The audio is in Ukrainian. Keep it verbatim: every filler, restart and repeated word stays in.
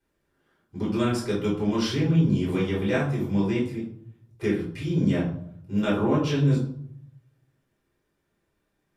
Будь ласка, допоможи мені виявляти в молитві терпіння, народжене